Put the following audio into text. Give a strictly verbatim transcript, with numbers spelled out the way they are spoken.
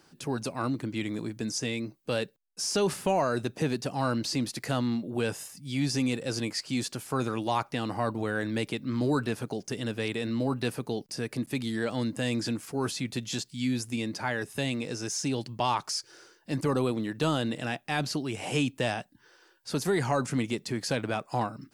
towards ARM computing that we've been seeing. But so far, the pivot to ARM seems to come with using it as an excuse to further lock down hardware and make it more difficult to innovate and more difficult to configure your own things and force you to just use the entire thing as a sealed box and throw it away when you're done. And I absolutely hate that. So it's very hard for me to get too excited about ARM.